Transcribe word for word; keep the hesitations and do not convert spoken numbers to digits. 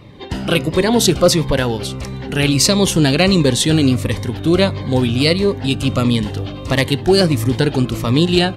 Recuperamos espacios para vos. Realizamos una gran inversión en infraestructura, mobiliario y equipamiento para que puedas disfrutar con tu familia